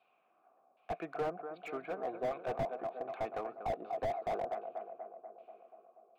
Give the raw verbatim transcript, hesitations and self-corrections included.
Epigrams, Children and Young Adult Fiction Titles are its bestsellers.